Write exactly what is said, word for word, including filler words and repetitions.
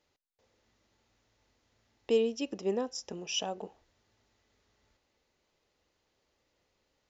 перейди к двенадцатому шагу